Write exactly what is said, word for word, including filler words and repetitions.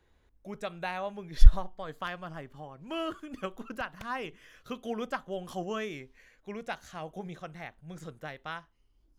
กูจำได้ว่ามึงชอบปล่อยไฟมาไถ่พรมึงเดี๋ยวกูจัดให้คือกูรู้จักวงเขาเว้ยกูรู้จักเขากูมีคอนแทคมึงสนใจปะ